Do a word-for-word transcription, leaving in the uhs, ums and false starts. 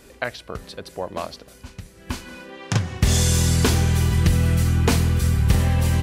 experts at Sport Mazda.